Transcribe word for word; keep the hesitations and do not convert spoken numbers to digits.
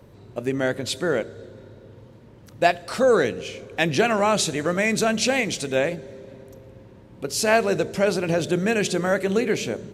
of the American spirit. That courage and generosity remains unchanged today. But sadly, the president has diminished American leadership.